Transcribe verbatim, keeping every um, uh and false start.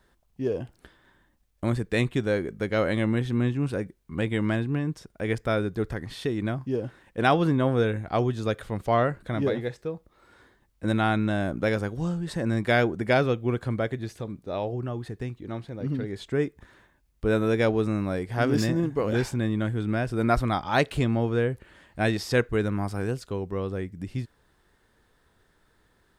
Yeah. I want to say thank you, the the guy with anger management, like anger management. I guess thought that they were talking shit, you know. Yeah. And I wasn't over there. I was just like from far, kind of yeah. by you guys still. And then on uh, that guy's like, "What we say?" And then the guy, the guys like going to come back and just tell me, "Oh no, we say thank you." You know what I'm saying? Like mm-hmm. try to get straight. But then the other guy wasn't like having listening, it, bro. listening. You know, he was mad. So then that's when I, I came over there and I just separated them. I was like, "Let's go, bro." Like he's.